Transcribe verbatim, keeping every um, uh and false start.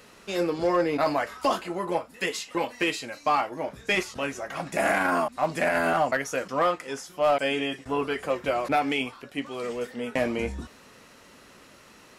In the morning, I'm like, fuck it, we're going fishing. We're going fishing at five. We're going fishing. Buddy's like, I'm down. I'm down. Like I said, drunk as fuck, faded, a little bit coked out. Not me, the people that are with me and me.